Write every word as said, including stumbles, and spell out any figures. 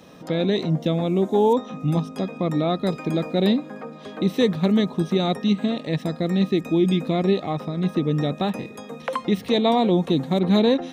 पहले इन चावलों को मस्तक पर लाकर तिलक करें। इससे घर में खुशियाँ आती हैं। ऐसा करने से कोई भी कार्य आसानी से बन जाता है। इसके अलावा लोगों के घर घर